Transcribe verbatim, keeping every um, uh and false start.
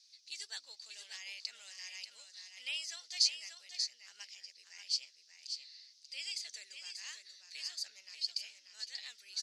ပြည်သူ့ဘက်ကိုခိုးလုံလာတဲ့တမတော်သားတိုင်းကိုအနေဆုံးအသက်ရှင်နိုင်ခွင့်အတွက်အမှတ်ခံချက်ပေးပါရရှင်။ဒေးစိတ်ဆက်သွယ်လိုပါက Facebook စာမျက်နှာဖြစ်တဲ့ Mother Embrace